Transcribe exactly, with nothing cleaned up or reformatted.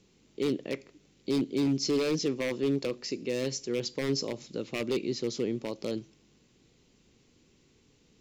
In, in incidents involving toxic gas, the response of the public is also important.